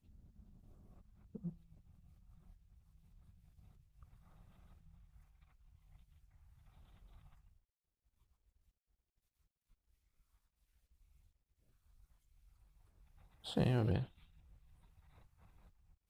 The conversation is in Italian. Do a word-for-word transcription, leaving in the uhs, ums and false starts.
Sì, va bene.